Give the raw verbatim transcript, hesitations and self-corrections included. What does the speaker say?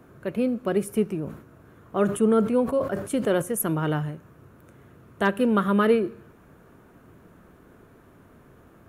कठिन परिस्थितियों और चुनौतियों को अच्छी तरह से संभाला है ताकि महामारी